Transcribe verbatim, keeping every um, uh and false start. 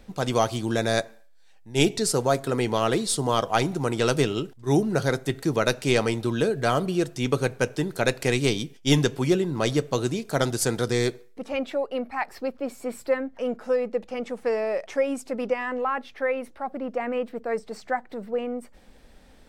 பதிவாகியுள்ளன. நேற்று செவ்வாய்க்கிழமை மாலை சுமார் ஐந்து மணியளவில் ப்ரூம் நகரத்திற்கு வடக்கே அமைந்துள்ள டாம்பியர் தீபகற்பத்தின் கடற்கரையை இந்த புயலின் மையப்பகுதி கடந்து சென்றது. Potential impacts with this system include the potential for trees to be down, large trees, property damage with those destructive winds.